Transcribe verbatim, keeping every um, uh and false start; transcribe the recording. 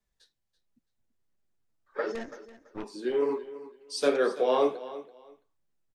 Present. Zoom. Senator Huang.